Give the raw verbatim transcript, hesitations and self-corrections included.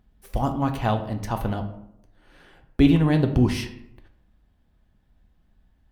Fight like hell and toughen up. Beating around the bush